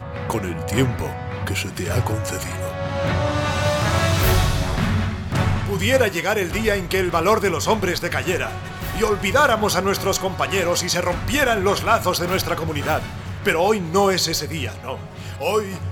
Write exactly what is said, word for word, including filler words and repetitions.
con el tiempo que se te ha concedido. Pudiera llegar el día en que el valor de los hombres decayera y olvidáramos a nuestros compañeros y se rompieran los lazos de nuestra comunidad. Pero hoy no es ese día, no. Hoy